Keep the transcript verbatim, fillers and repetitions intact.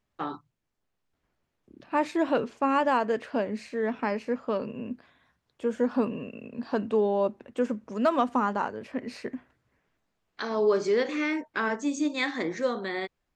啊，它是很发达的城市，还是很，就是很很多，就是不那么发达的城市？啊，我觉得它啊近些年很热门，